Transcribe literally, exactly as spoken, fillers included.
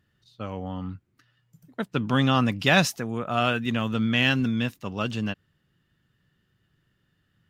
So um, we have to bring on the guest. Uh, you know, the man, the myth, the legend. That